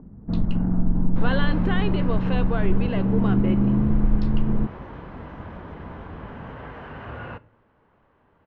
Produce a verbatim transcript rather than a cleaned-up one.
Valentine's Day for February be like woman birthday.